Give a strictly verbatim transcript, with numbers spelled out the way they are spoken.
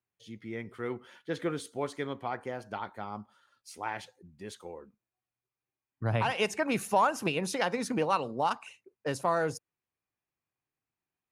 G P N crew. Just go to sportsgamblingpodcast.com slash Discord. Right. I, it's going to be fun. It's going to be interesting. I think it's going to be a lot of luck as far as